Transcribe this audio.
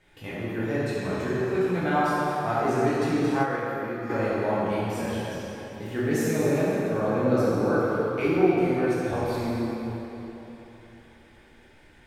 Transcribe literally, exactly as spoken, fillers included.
Can't move your head too much, or clicking a mouse uh, is a bit too tiring for you playing long game sessions. If you're missing a limb or a limb doesn't work, Able Gamers helps you